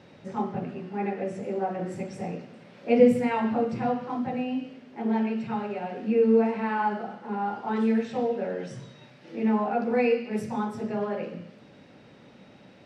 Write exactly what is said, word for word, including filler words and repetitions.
company when it was eleven sixty-eight. It is now Hotel Company, and let me tell you, you have uh, on your shoulders, you know, a great responsibility.